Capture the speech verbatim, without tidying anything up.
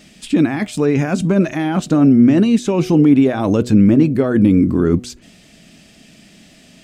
This question actually has been asked on many social media outlets and many gardening groups.